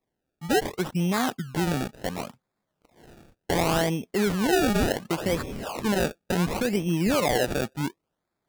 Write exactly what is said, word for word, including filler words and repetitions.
this is not doing it for me. And it was really weird because, you know, I'm sure that you realize that you